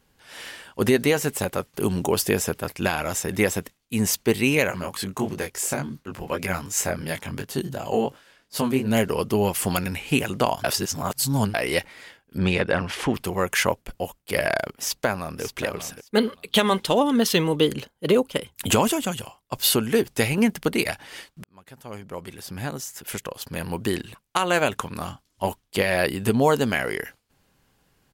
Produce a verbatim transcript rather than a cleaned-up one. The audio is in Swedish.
Och det är dels ett sätt att umgås, det är ett sätt att lära sig, det är ett sätt att inspirera med också goda exempel på vad grannsämja kan betyda. Och som vinnare då, då får man en hel dag med en fotoworkshop och eh, spännande upplevelser. Men kan man ta med sin mobil? Är det okej? Okay? Ja, ja, ja, ja, absolut. Det hänger inte på det. Man kan ta hur bra bilder som helst förstås med en mobil. Alla är välkomna och eh, the more the merrier.